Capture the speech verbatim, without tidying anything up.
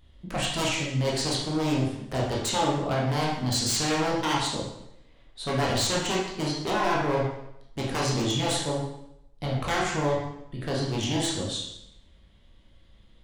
Superstition makes us believe that the two are not necessarily hostile, so that a subject is illiberal because it is useful and cultural because it is useless.